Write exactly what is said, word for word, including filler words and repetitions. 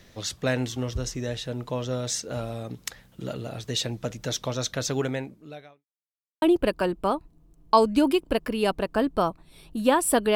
Els plens no es decideixen coses, eh, es deixen petites coses que segurament legal... आणि प्रकल्प, औद्योगिक प्रक्रिया प्रकल्प या सगळ्या